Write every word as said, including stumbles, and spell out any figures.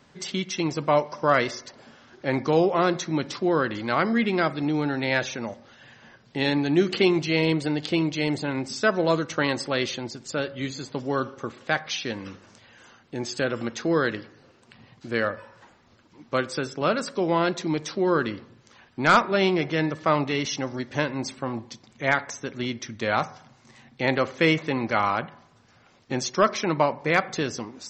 teachings about Christ and go on to maturity. Now, I'm reading out of the New International. In the New King James and the King James and several other translations, it uses the word perfection instead of maturity there. But it says, let us go on to maturity, not laying again the foundation of repentance from acts that lead to death, and of faith in God, instruction about baptisms